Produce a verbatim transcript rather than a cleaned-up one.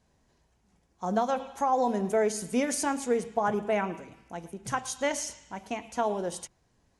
Another problem in very severe sensory is body boundary. Like if you touch this, I can't tell where there's two.